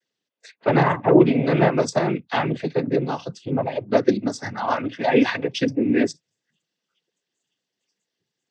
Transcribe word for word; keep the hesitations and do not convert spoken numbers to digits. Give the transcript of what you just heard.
فأنا هاحاول إن أنا مثلًا أعمل فكرة إن أنا أحط فيه ملعب بدل مثلًا أو أعمل فيه أي حاجة تشد الناس.